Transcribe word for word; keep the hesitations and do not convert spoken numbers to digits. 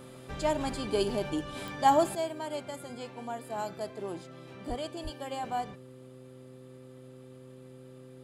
ચર મચી ગઈ હતી। દાહોદ શહેરમાં રહેતા સંજય કુમાર શાહ ગત રોજ ઘરેથી નીકળ્યા બાદ